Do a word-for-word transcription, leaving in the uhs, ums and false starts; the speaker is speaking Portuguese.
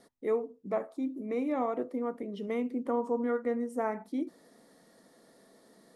Eu daqui meia hora eu tenho atendimento, então eu vou me organizar aqui